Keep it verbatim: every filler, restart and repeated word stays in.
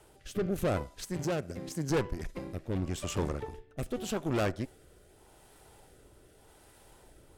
στο μπουφάν, στην τσάντα, στην τσέπη, ακόμη και στο σόβρακο. Αυτό το σακουλάκι